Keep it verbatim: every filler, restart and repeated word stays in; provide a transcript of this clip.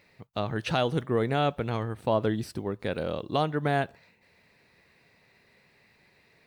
uh, her childhood growing up and how her father used to work at a laundromat.